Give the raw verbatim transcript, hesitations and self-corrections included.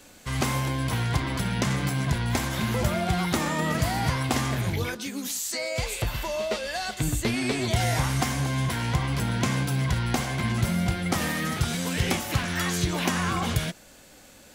You say for love to see, yeah.